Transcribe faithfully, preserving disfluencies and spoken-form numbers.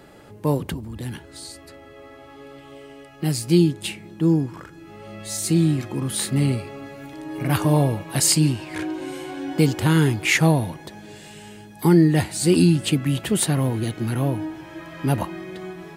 با تو بودن است. نزدیک دور، سیر گرسنه، رها اسیر، دلتنگ شاد، آن لحظه ای که بی تو سرآید مرا مباد.